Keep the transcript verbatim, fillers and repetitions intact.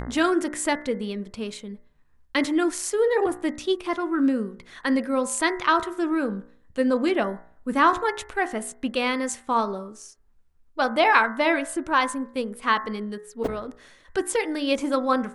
Jones accepted the invitation, and no sooner was the tea kettle removed and the girls sent out of the room than the widow, without much preface, began as follows. Well, there are very surprising things happen in this world, but certainly it is a wonderful